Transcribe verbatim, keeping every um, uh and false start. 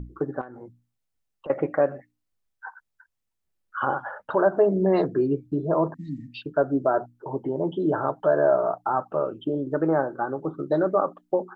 कुछ गाने क्या क्या कर। हाँ, थोड़ा सा इनमें बेस भी है और थोड़ी लक्ष्य का भी बात होती है ना कि यहाँ पर अ, आप जिन जब इन गानों को सुनते हैं ना तो आपको